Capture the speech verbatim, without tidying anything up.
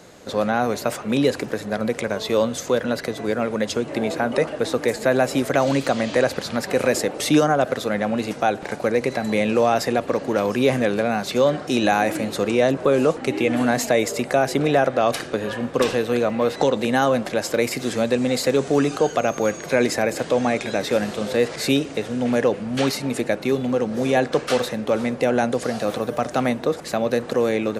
Personas o estas familias que presentaron declaración fueron las que tuvieron algún hecho victimizante, puesto que esta es la cifra únicamente de las personas que recepciona la personería municipal. Recuerde que también lo hace la Procuraduría General de la Nación y la Defensoría del Pueblo, que tienen una estadística similar, dado que pues, es un proceso, digamos, coordinado entre las tres instituciones del Ministerio Público para poder realizar esta toma de declaración. Entonces, sí, es un número muy significativo, un número muy alto porcentualmente hablando frente a otros departamentos. Estamos dentro de los departamentos